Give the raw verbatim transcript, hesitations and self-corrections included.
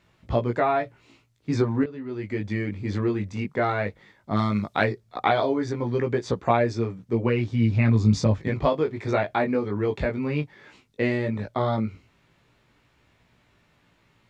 public eye. He's a really, really good dude. He's a really deep guy. Um, I I always am a little bit surprised of the way he handles himself in public, because I, I know the real Kevin Lee. And um,